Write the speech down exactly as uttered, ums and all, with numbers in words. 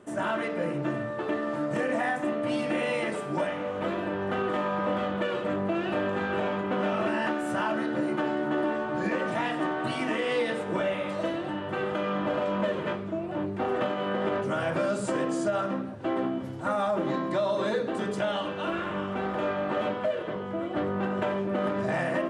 Sorry, baby, it has to be this way. Oh, I'm sorry, baby, it has to be this way. Driver said, son, how you going to town? And